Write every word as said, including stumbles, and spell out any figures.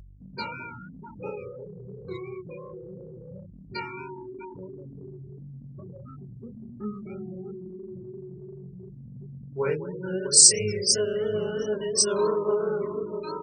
When the season is over